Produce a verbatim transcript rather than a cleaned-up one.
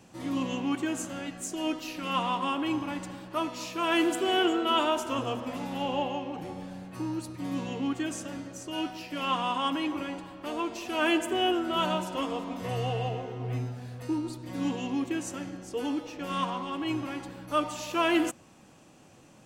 You dear sight so charming bright, outshines the last of glory, whose beauteous sight so charming bright, outshines the last of glory, whose beauteous sight so charming bright, outshines